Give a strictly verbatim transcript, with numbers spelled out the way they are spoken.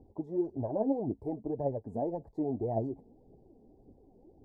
ろくじゅうななねんにテンプル大学在学中に出会い、